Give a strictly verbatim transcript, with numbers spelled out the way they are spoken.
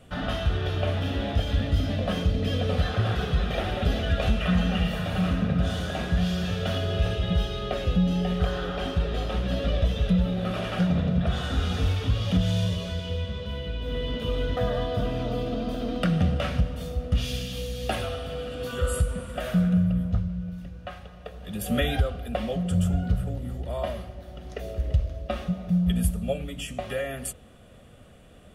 It is made up in the multitude of who you are. It is the moment you dance.